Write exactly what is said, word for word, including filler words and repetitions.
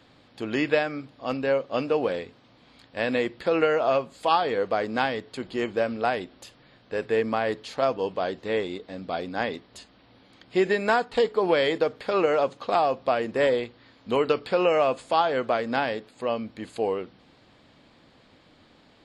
to lead them on their on the way, and a pillar of fire by night to give them light, that they might travel by day and by night. He did not take away the pillar of cloud by day, nor the pillar of fire by night from before